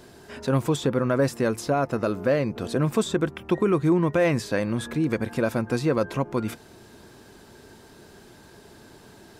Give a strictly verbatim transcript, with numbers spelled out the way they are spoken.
Se non fosse per una veste alzata dal vento, se non fosse per tutto quello che uno pensa e non scrive perché la fantasia va troppo di...